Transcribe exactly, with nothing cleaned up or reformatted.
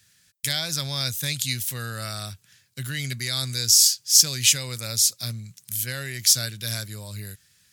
Guys, I want to thank you for uh, agreeing to be on this silly show with us. I'm very excited to have you all here.